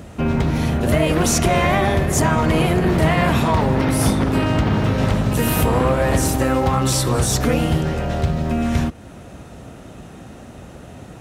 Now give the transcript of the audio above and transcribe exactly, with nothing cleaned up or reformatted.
They were scared down in their homes. The forest that once was green